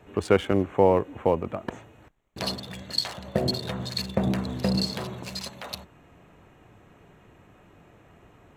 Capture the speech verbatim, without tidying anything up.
procession for, for the dance.